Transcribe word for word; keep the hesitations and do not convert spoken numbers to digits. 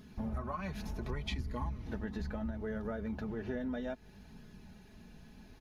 arrived. The bridge is gone. The bridge is gone and we're arriving to, we're here in Miami.